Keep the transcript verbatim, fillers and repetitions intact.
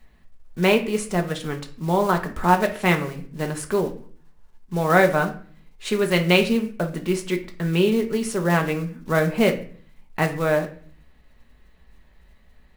made the establishment more like a private family than a school. Moreover, she was a native of the district immediately surrounding Roe Head, as were